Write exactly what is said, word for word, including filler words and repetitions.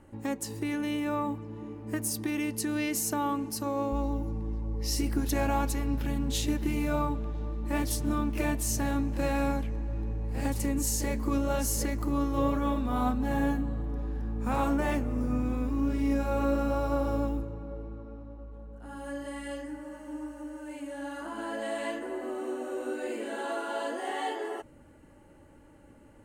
et Filio et Spiritui Sancto, sicut erat in principio et nunc et semper et in saecula saeculorum. Amen. Alleluia.